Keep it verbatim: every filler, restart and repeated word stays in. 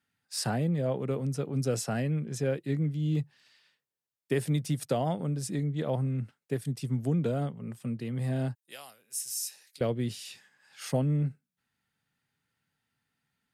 Sein, ja, oder unser, unser Sein ist ja irgendwie definitiv da und ist irgendwie auch ein definitiv ein Wunder. Und von dem her, ja, es ist, glaube ich, schon